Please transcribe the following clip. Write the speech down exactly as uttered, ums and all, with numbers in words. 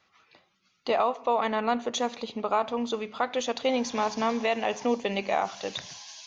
Der Aufbau einer landwirtschaftlichen Beratung sowie praktischer Trainingsmaßnahmen werden als notwendig erachtet.